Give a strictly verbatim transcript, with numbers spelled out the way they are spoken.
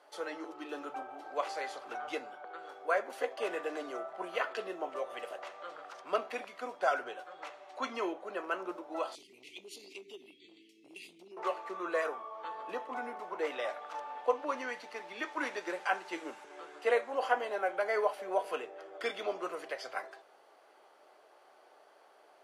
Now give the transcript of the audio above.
su ne ñu ubbi la nga dugg wax say soxla génn waaye bu fekkee ne da nga ñëw pour yàq nit moom doo ko fi defati man kër gi këru taalibe la ku ñëw ku ne man nga dugg wax soxla ndax émission interdit ndax bu ñu dox ci lu leerul lépp lu ñu dugg day leer kon boo ñëwee ci kër gi lépp luy dëgg rek ànd ceeg ñun ci rek bu ñu xamee ne nag da ngay wax fii wax fële kër gi moom dootoo fi teg sa tànk